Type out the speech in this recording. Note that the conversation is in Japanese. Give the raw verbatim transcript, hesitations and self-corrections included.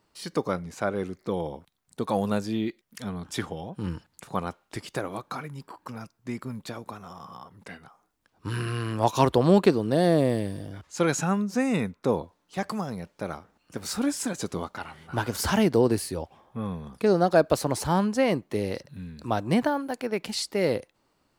市とかにされるととか同じあの地方、うん、とかなってきたら分かりにくくなっていくんちゃうかなみたいな。うーん分かると思うけどね。それがさんぜんえんとひゃくまんやったらでもそれすらちょっと分からんな。まあけどされどうですよ、うん、けどなんかやっぱそのさんぜんえんって、うん、まあ値段だけで決して